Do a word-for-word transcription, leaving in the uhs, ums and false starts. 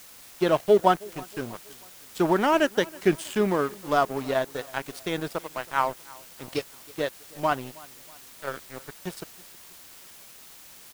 get a whole bunch of consumers. So we're not at the consumer level yet that I could stand this up at my house and get get money or you know, participate